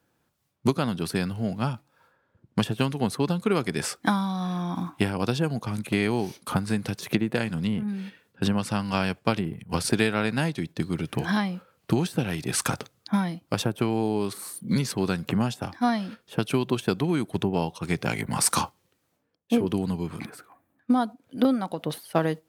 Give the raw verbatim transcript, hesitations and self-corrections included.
部下の女性の方が、まあ、社長のところに相談来るわけです。あいや私はもう関係を完全に断ち切りたいのに、うん、田島さんがやっぱり忘れられないと言ってくると、はい、どうしたらいいですかと、はい、社長に相談に来ました、はい、社長としてはどういう言葉をかけてあげますか。初動の部分ですが、まあ、どんなことされ